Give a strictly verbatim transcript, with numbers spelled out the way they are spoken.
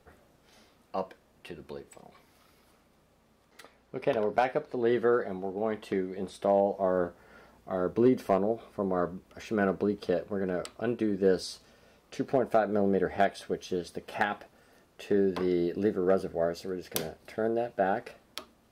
up to the blade funnel. Okay, now we're back up the lever and we're going to install our our bleed funnel from our Shimano bleed kit. We're going to undo this two point five millimeter hex, which is the cap to the lever reservoir. So we're just going to turn that back